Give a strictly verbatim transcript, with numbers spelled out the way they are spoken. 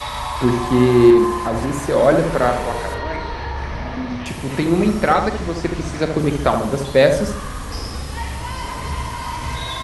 Porque às vezes você olha para a placa-mãe e tipo, tem uma entrada que você precisa conectar uma das peças